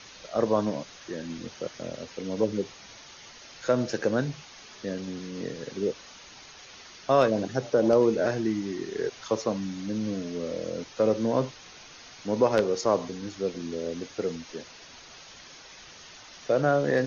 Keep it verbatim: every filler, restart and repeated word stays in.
أربع نقط يعني. ف- فالموضوع ده خمسة كمان يعني. اه يعني حتى لو الأهلي اتخصم منه آه، ثلاث نقط، الموضوع هيبقى صعب بالنسبة لل- للبيراميدز يعني. فأنا يعني